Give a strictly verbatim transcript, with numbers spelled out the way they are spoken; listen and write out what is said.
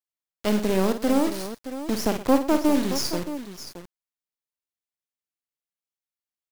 entre otros, un sarcófago liso.